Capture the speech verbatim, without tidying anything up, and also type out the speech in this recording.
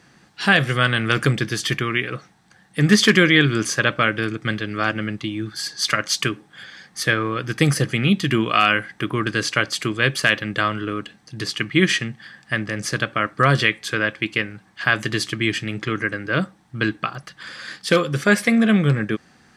Hi everyone and welcome to this tutorial. In this tutorial we'll set up our development environment to use Struts two. So the things that we need to do are to go to the Struts two website and download the distribution and then set up our project so that we can have the distribution included in the build path. So the first thing that I'm going to do